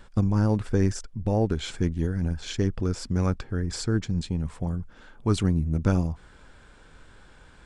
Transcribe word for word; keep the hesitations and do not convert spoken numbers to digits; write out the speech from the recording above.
A mild-faced, baldish figure in a shapeless military surgeon's uniform was ringing the bell.